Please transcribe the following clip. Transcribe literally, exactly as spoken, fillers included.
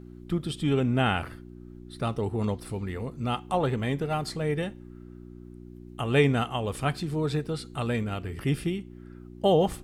toe te sturen naar, staat er gewoon op het formulier hoor, naar alle gemeenteraadsleden, alleen naar alle fractievoorzitters, alleen naar de Griffie, of